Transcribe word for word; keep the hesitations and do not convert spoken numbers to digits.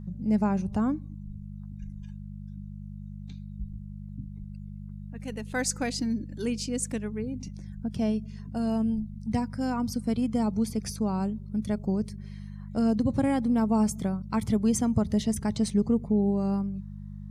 ne va ajuta. Okay, the first question Licia is going to read. Ok, um, dacă am suferit de abuz sexual în trecut, uh, după părerea dumneavoastră, ar trebui să împărtășesc acest lucru cu uh,